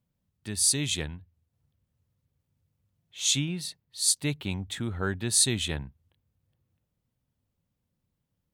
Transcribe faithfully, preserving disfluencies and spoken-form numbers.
decision. She's sticking to her decision.